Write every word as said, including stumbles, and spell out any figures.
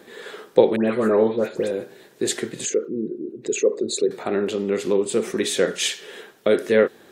But we never know that uh, this could be disrupting, disrupting sleep patterns, and there's loads of research out there.